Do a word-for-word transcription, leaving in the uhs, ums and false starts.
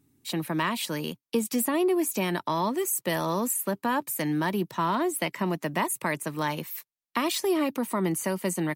from Ashley is designed to withstand all the spills, slip-ups, and muddy paws that come with the best parts of life. Ashley high-performance sofas and